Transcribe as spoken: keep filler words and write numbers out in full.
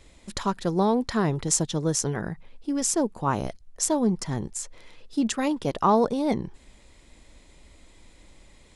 I've talked a long time to such a listener. He was so quiet, so intense. He drank it all in.